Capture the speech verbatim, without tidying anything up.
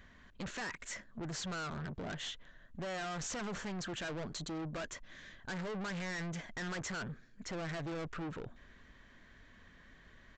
In fact, with a smile and a blush, there are several things which I want to do, but I hold my hand and my tongue till I have your approval.